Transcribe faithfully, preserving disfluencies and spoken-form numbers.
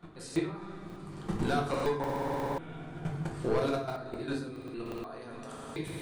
لا تضر ولا يلزم من رأيها التخفيف